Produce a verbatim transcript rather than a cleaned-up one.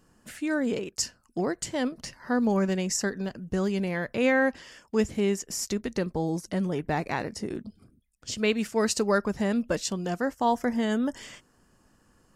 infuriate or tempt her more than a certain billionaire heir with his stupid dimples and laid-back attitude. She may be forced to work with him, but she'll never fall for him.